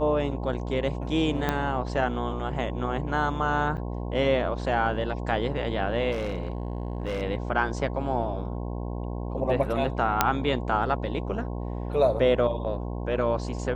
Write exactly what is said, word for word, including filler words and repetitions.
en cualquier esquina, o sea, no, no es, no es nada más, eh, o sea, de las calles de allá de, de, de Francia como Como una desde donde machada. está ambientada la película, Claro. pero, pero sí se